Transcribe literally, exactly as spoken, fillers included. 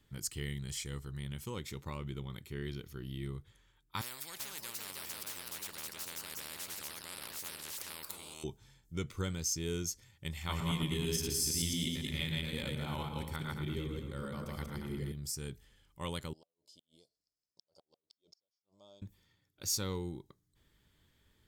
that's carrying this show for me, and I feel like she'll probably be the one that carries it for you. I unfortunately don't know that much about this movie to actually talk about it outside of just how cool the premise is and how neat it is to see an anime about the kind of video or about the kind of video games that are like a low key, like a low key obsession of mine. So